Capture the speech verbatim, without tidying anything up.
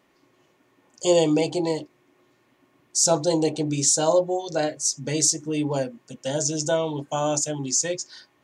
and then making it something that can be sellable. That's basically what Bethesda's done with Fallout seventy-six.